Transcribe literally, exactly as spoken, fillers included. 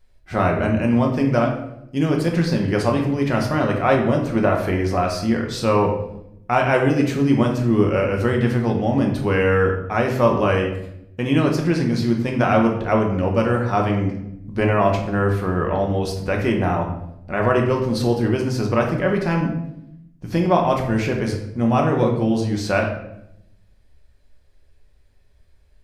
Tribe. And and one thing that, you know, it's interesting because I'll be completely transparent. Like I went through that phase last year. So I, I really truly went through a, a very difficult moment where I felt like, and you know, it's interesting because you would think that I would I would know better, having been an entrepreneur for almost a decade now. And I've already built and sold three businesses. But I think every time, the thing about entrepreneurship is no matter what goals you set,